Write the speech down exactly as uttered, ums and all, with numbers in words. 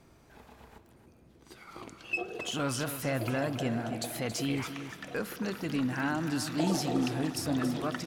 Joseph Fedler, genannt Fatty, öffnete den Hahn des riesigen hölzernen Bottich